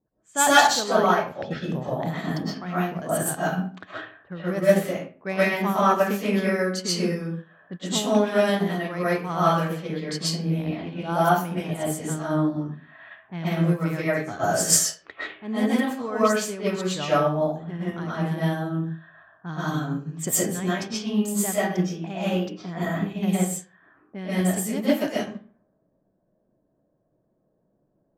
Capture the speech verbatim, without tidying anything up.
Such delightful people, and Frank was a terrific grandfather figure to the children and a great father figure to me, and he loved me as his own, and we were very close. And then, of course, there was Joel, whom I've known um, since nineteen seventy-eight, and he has been a significant